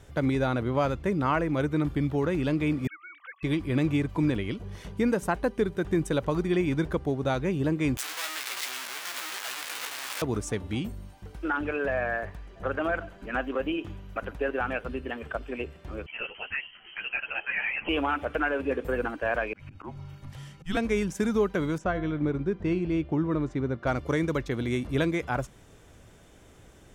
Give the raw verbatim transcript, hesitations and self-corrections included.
சட்டம் மீதான விவாதத்தை நாளை மறுதினம் பின்போட இலங்கையின் இணங்கியிருக்கும் நிலையில் இந்த சட்ட திருத்தத்தின் சில பகுதிகளை எதிர்க்கப் போவதாக இலங்கையின் ஒரு செவ்வி நாங்கள் பிரதமர் ஜனாதிபதி மற்றும் தேர்தல் ஆணையர் சந்தித்து நாங்கள் கருத்துக்களை சட்ட நடவடிக்கை எடுப்பதற்கு நாங்கள் தயாராக இருக்கின்றோம். இலங்கையில் சிறுதோட்ட விவசாயிகளிடமிருந்து தேயிலையை கொள்வனவு செய்வதற்கான குறைந்தபட்ச விலையை இலங்கை அரசு